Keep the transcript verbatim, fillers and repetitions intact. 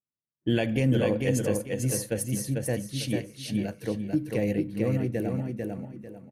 La genro estas disvastigita ĉie en la tropikaj regionoj de la mondo.